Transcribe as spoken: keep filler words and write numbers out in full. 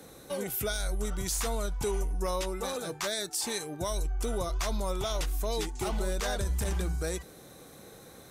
We fly, we be sewing through, rollin'. A bad chick walk through, I almost lost focus, but I didn't take the bait.